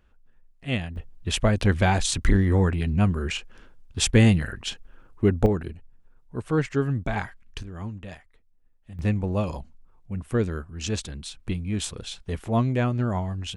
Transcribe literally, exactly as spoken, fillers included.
And, despite their vast superiority in numbers, the Spaniards, who had boarded, were first driven back to their own deck, and then below, when further resistance being useless, they flung down their arms